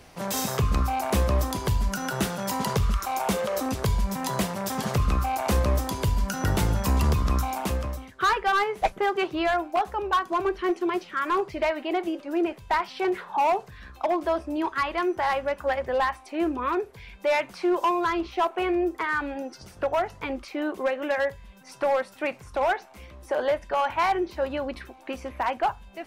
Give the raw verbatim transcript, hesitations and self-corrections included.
Hi guys, Sylvia here. Welcome back one more time to my channel. Today we're gonna be doing a fashion haul. All those new items that I recollected the last two months. There are two online shopping um, stores and two regular store street stores. So let's go ahead and show you which pieces I got. The